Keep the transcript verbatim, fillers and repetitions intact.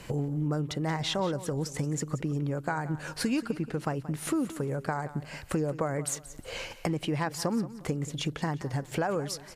oh, mountain ash, all of those things that could be in your garden. So you could be providing food for your garden, for your birds. And if you have some things that you plant that have flowers,